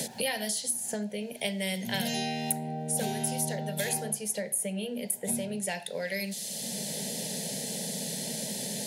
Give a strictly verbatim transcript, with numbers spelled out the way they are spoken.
Yeah, that's just something. And then, um, so once you start the verse, once you start singing, it's the same exact order.